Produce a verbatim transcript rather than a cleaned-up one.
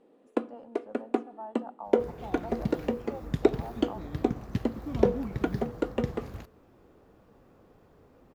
der Insolvenzverwalter auffordert, dass die Behörden auf